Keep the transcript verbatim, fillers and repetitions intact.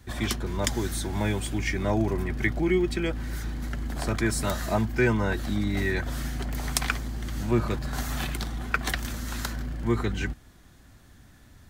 Фишка находится в моем случае на уровне прикуривателя. Соответственно, антенна и выход, выход джи пи эс